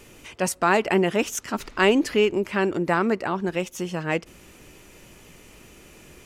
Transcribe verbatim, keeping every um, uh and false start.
dass bald eine Rechtskraft eintreten kann und damit auch eine Rechtssicherheit